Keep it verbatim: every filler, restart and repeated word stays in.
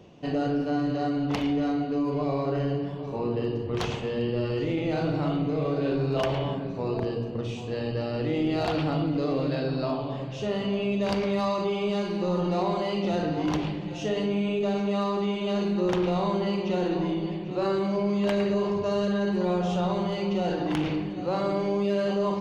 دلدلم دیدم دوباره خودت پشت داری الحمدلله، خودت پشت داری الحمدلله. شنیدم یادی از دردانه کردی، شنیدم یادی از دردانه کردی و موی دخترت را شانه کردی و موی